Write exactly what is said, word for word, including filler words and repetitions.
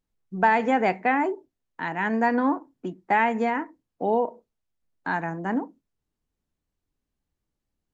baya de acai, arándano, pitaya o arándano.